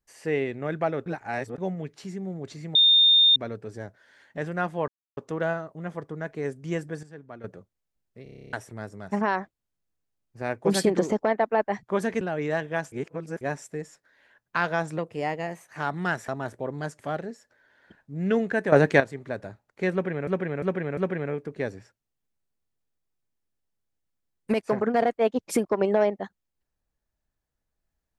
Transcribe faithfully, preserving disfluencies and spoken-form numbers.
Sí, no el baloto, la- es algo muchísimo, muchísimo el baloto. O sea, es una fortuna, una fortuna que es diez veces el baloto. Eh, más, más, más. Ajá. O sea, Uy, cosa que tú, entonces, ¿cuánta plata? cosa que en la vida gastes, gastes, hagas lo que hagas, jamás, jamás, por más que farres, nunca te vas a quedar sin plata. ¿Qué es lo primero? Es lo primero, es lo primero, es lo primero que tú qué haces. Me O sea, compro una R T X cinco mil noventa.